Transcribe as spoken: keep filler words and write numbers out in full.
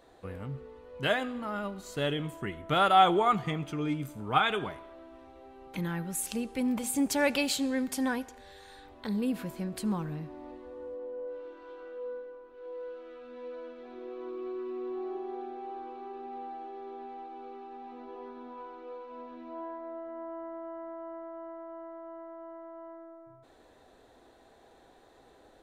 Then I'll set him free, but I want him to leave right away. And I will sleep in this interrogation room tonight and leave with him tomorrow.